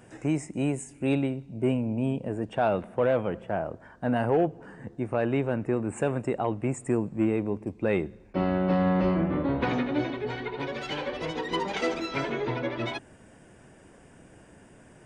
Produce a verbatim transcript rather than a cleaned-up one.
This is really being me as a child, forever child. And I hope if I live until the seventy, I'll be still be able to play it.